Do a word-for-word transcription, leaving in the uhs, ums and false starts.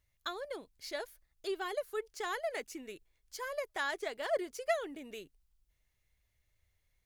అవును, షెఫ్, ఇవాళ ఫుడ్ చాలా నచ్చింది. చాలా తాజాగా, రుచిగా ఉండింది.